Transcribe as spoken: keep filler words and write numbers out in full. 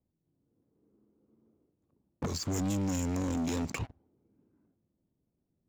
Позвони моему агенту.